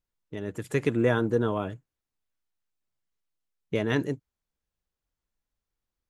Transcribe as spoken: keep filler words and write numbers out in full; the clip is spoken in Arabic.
يعني تفتكر ليه عندنا وعي؟ يعني أن- انت